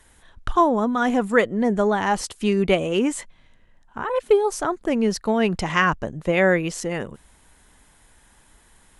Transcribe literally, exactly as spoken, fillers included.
poem I have written in the last few days. I feel something is going to happen very soon.